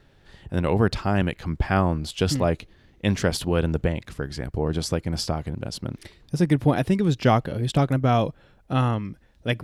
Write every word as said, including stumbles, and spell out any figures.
And then over time, it compounds just mm. like interest would in the bank, for example, or just like in a stock investment. That's a good point. I think it was Jocko. He was talking about um, like